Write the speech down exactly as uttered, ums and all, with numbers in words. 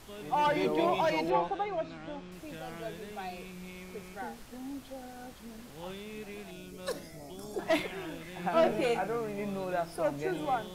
Oh, you do? Oh, you do? Somebody wants to do. Please don't judge me by Chris Brown. Okay. I don't really know that song. So choose one.